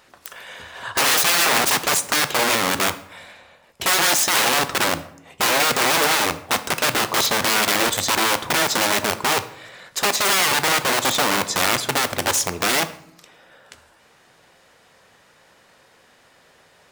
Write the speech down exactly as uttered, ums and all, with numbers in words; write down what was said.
안녕하세요. 아시캐스트 김혜영입니다. 케이비에스 영화 토론, 영화 동화를 어떻게 볼 것인가라는 주제로 토론 진행하고 있고요. 청취자 여러분이 보내주신 문자 소개해드리겠습니다.